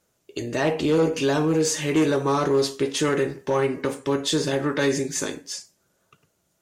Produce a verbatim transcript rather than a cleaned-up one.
In that year, glamorous Hedy Lamarr was pictured in point-of-purchase advertising signs.